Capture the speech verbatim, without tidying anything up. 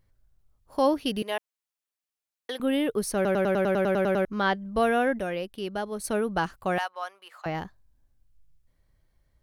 সৌ সিদিনাৰ ওদালগুৰিৰ ওচৰৰ মাতব্বৰৰ দৰে কেইবাবছৰো বাস কৰা বন বিষয়া